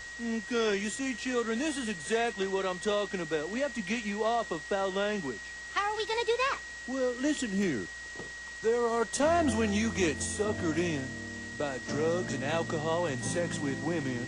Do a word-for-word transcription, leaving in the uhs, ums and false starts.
Okay, you see, children, this is exactly what I'm talking about. We have to get you off of foul language. How are we gonna do that? Well, listen here. There are times when you get suckered in by drugs and alcohol and sex with women.